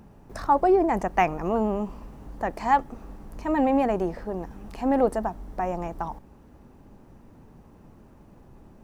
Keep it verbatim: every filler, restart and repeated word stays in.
เขาก็ยืนยันจะแต่งนะมึงแต่แค่แค่มันไม่มีอะไรดีขึ้นอะแค่ไม่รู้จะแบบไปยังไงต่อ